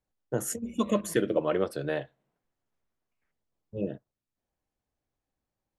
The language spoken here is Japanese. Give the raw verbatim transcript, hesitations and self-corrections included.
なんか水素カプセルとかもありますよね。ね。